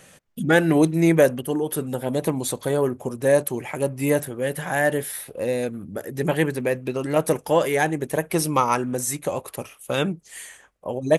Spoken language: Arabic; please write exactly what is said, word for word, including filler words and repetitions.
كمان ودني بقت بتلقط النغمات الموسيقية والكوردات والحاجات ديت، فبقيت عارف آم، دماغي بقت بقت لا تلقائي يعني بتركز مع المزيكا اكتر، فاهم؟